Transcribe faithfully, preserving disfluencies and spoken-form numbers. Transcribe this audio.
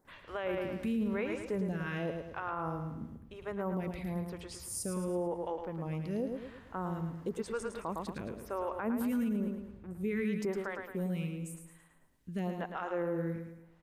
like being raised in that, um, even though my parents are just so open-minded, um, it just wasn't talked about. So I'm feeling very different feelings than other